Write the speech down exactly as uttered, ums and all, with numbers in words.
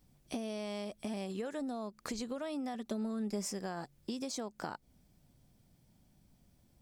えーえー、夜のくじ頃になると思うんですが、いいでしょうか。